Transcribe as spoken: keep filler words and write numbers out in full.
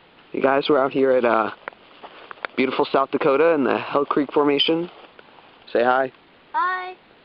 Hey guys, we're out here at uh, beautiful South Dakota in the Hell Creek Formation. Say hi. Hi.